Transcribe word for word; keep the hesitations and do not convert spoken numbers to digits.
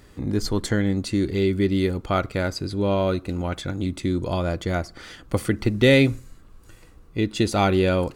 This will turn into a video podcast as well. You can watch it on YouTube, all that jazz. But for today, it's just audio.